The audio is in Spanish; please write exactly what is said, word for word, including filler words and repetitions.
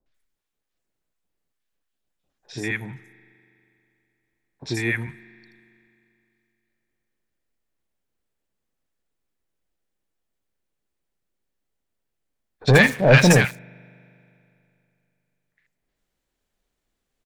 Sí, po, sí, po. ¿Sí? A ese nivel.